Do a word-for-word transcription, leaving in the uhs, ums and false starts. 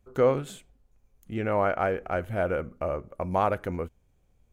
goes, you know, I, I, I've had a, a, a modicum of